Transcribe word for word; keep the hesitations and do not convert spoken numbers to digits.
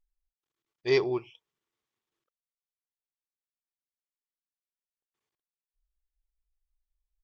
ايه قول.